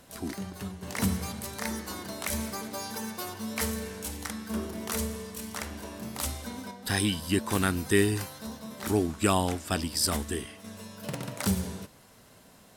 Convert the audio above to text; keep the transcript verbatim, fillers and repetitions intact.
土。تهیه کننده رویا ولیزاده.